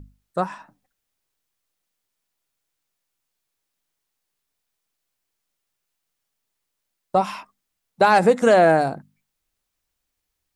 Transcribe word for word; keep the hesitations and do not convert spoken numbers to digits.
صح. صح. ده على فكرة